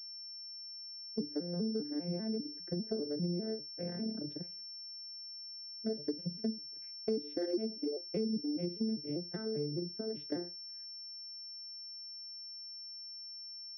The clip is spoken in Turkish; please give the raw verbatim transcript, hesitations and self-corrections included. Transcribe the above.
Sonunda yani bir sıkıntı olabiliyor yani o da. Nasıl desem? E şöyle ki bizim resmi bir sağlayıcı sonuçta